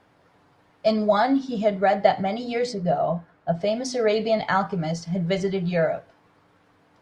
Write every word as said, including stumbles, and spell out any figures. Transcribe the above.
In one he had read that many years ago a famous Arabian alchemist had visited Europe.